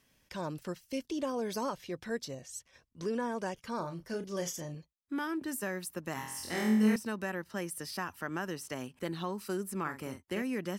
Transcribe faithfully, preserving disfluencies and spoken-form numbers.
com for fifty dollars off your purchase. Blue Nile dot com, code LISTEN. Mom deserves the best, and there's no better place to shop for Mother's Day than Whole Foods Market. They're your destination.